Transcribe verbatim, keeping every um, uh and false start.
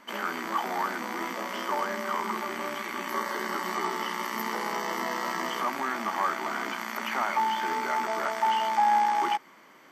carrying corn and wheat, soy and cocoa beans to keep our favorite foods. Somewhere in the heartland, a child is sitting down to breakfast.